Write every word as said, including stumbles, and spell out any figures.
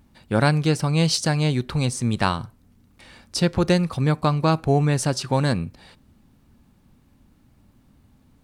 열한 개 성의 시장에 유통했습니다. 체포된 검역관과 보험회사 직원은